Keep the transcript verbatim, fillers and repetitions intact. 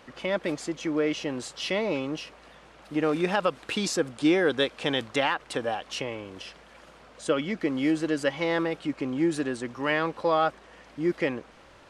your camping situations change, you know, you have a piece of gear that can adapt to that change. So you can use it as a hammock, you can use it as a ground cloth, you can